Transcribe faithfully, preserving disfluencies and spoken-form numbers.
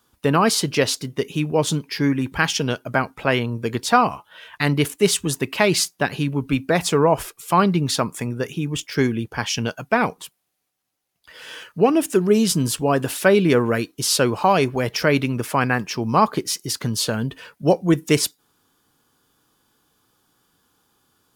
then I suggested that he wasn't truly passionate about playing the guitar. And if this was the case, that he would be better off finding something that he was truly passionate about. One of the reasons why the failure rate is so high where trading the financial markets is concerned, what with this